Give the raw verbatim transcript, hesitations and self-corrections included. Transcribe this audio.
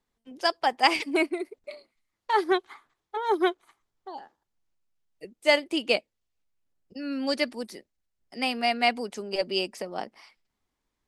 सब पता है। चल ठीक है। मुझे पूछ। नहीं, मैं मैं पूछूंगी अभी एक सवाल।